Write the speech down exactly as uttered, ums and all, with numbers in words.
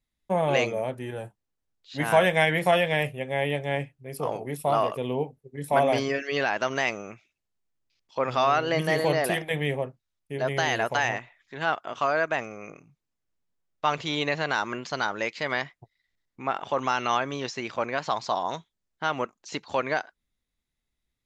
อ๋อเล็งเหรอดีเลยวิใช่เคราะห์ยังไงวิเคราะห์ยังไงยังไงยังไงในส่วนเอาของวิเคราะห์เราอยากจะรู้วิเคราะห์อะไรมันมีมันมีหลายตำแหน่งคนเขาอืมเล่นได้มีกี่คนทีเรื่อยๆแหละมหนึ่งมีกี่คนทีมแล้วหนึ่งมีแต่แล้วแต่กี่คนครับคือถ้าเขาจะแบ่งบางทีในสนามมันสนามเล็กใช่ไหมมาคนมาน้อยมีอยู่สี่คนก็สองสองถ้าหมดสิบคนก็